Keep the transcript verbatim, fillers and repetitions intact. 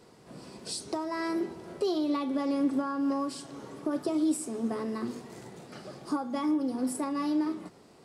S talán tényleg velünk van most, hogyha hiszünk benne. Ha behunyom szemeimet,